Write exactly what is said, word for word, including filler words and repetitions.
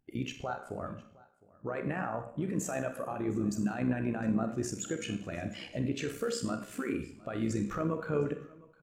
each platform. Right now, you can sign up for Audioboom's nine ninety-nine monthly subscription plan and get your first month free by using promo code